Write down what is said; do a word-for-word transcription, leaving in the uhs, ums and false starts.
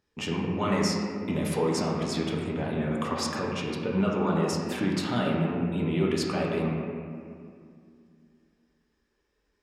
One is, you know, for example, as you're talking about, you know, across cultures, but another one is through time. You know, you're describing